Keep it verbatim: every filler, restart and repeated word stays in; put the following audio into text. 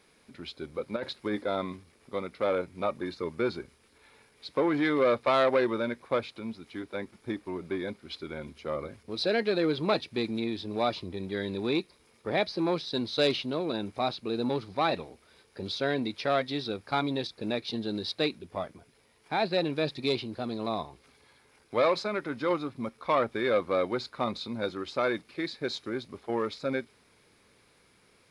interested, but next week I'm going to try to not be so busy. Suppose you uh, fire away with any questions that you think the people would be interested in, Charlie. Well, Senator, there was much big news in Washington during the week. Perhaps the most sensational and possibly the most vital concerned the charges of communist connections in the State Department. How's that investigation coming along? Well, Senator Joseph McCarthy of uh, Wisconsin has recited case histories before a Senate